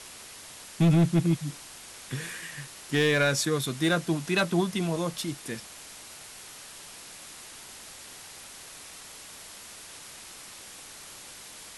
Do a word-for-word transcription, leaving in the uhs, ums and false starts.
Qué gracioso. Tira tu, tira tus últimos dos chistes.